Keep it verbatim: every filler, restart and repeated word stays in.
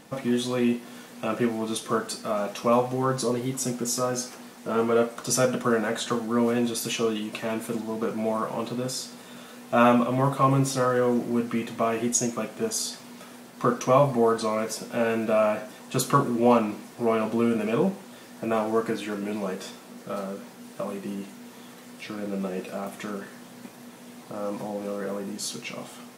Usually uh, people will just put uh, twelve boards on a heatsink this size, um, but I've decided to put an extra row in just to show that you can fit a little bit more onto this. Um, a more common scenario would be to buy a heatsink like this, put twelve boards on it, and uh, just put one royal blue in the middle, and that will work as your moonlight uh, L E D during the night after um, all the other L E Ds switch off.